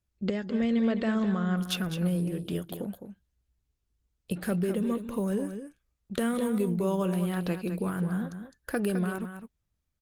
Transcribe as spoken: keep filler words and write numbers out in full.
Dek mene ma dano maro camone i odiko. I kabedo mapol dano giboko layata ki gwana ka gimaro